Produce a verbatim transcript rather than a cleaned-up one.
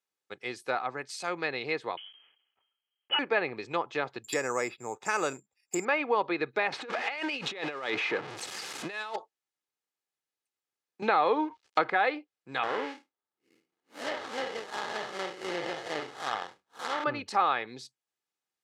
is that I've read so many. Here's one. Jude Bellingham is not just a generational talent. He may well be the best of any generation. Now, no, okay, no. How many times